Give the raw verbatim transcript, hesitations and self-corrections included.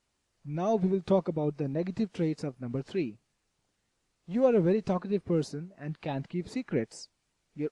Now we will talk about the negative traits of number three. You are a very talkative person and can't keep secrets. You're